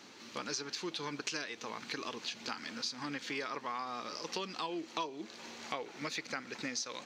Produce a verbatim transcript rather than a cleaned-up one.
طبعا اذا بتفوتوا هون بتلاقي طبعا كل ارض شو بتعمل، بس هون فيها أربعة طن او او او ما فيك تعمل اثنين سوا.